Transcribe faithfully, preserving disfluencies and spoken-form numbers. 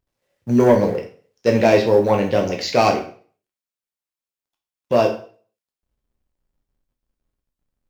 normally than guys who are one and done like Scotty. But